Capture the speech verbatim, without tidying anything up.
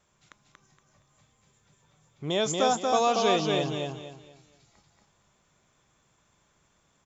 Местоположение.